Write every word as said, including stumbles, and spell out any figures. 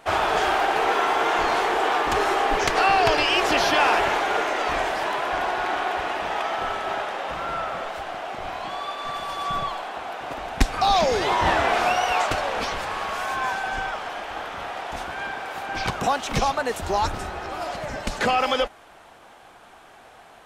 Oh, and he eats a shot. Oh! Punch coming, it's blocked. Caught him with a